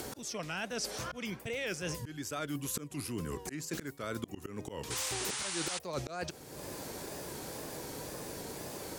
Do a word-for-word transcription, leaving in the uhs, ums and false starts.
impulsionadas por empresas. Belisário dos Santos Júnior, ex-secretário do governo Covas. O candidato Haddad